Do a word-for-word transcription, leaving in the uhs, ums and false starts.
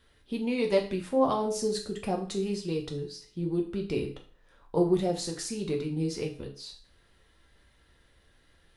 He knew that before answers could come to his letters, he would be dead, or would have succeeded in his efforts.